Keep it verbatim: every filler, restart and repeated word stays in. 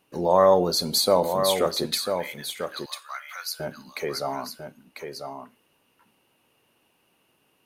Laurel was himself Laurel instructed, was himself to, instructed to write President Kazan. Kazan.